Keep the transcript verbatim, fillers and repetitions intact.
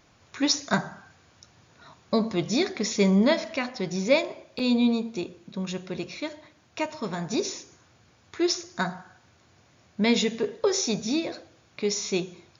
plus un. On peut dire que c'est neuf quartes dizaines et une unité. Donc je peux l'écrire quatre-vingt-dix plus un. Mais je peux aussi dire que c'est